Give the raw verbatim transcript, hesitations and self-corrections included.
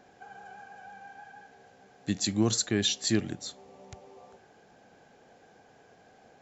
пятигорская штирлиц